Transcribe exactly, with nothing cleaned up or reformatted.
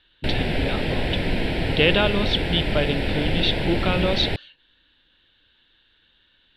Tempel erbaut. Daedalus blieb bei dem König Okalos